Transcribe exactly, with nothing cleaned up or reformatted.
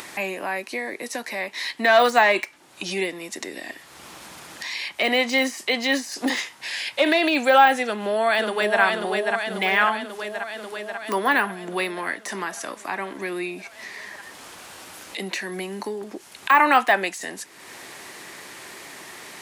hey, like, you're, it's okay. No, it was like, you didn't need to do that. And it just, it just, it made me realize even more in the, the way that I'm, in the way that I'm now. In the way that I'm, in the way that I'm. But one, I'm way more to myself. I don't really intermingle. I don't know if that makes sense.